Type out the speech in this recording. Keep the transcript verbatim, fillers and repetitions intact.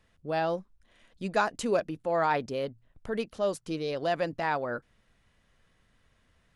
Well, you got to it before I did, pretty close to the eleventh hour.